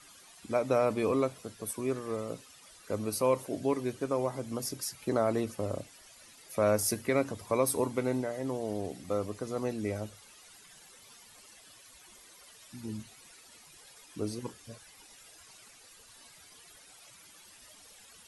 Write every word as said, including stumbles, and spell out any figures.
لا ده بيقول لك في التصوير آه، كان بيصور فوق برج كده وواحد ماسك سكينة عليه ف... فالسكينة كانت خلاص قرب ان عينه ب... بكذا ملي يعني. مم. بالظبط.